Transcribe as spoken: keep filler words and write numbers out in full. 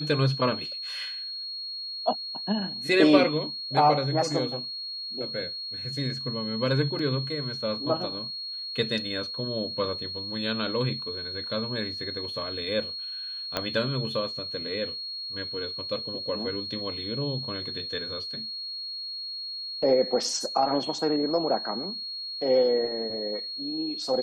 no es para mí. Sin Sí, embargo, me ah, parece me has contado. curioso, Pepe, sí, discúlpame, me parece curioso que me estabas No, contando que tenías como pasatiempos muy analógicos. En ese caso me dijiste que te gustaba leer. A mí también me gusta bastante leer. ¿Me podrías contar como cuál fue el último libro con el que te interesaste? Eh, pues ahora mismo estoy leyendo Murakami, eh, y sobre